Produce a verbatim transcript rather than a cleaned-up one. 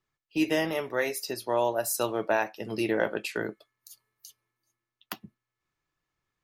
He then embraced his role as silverback and leader of a troop.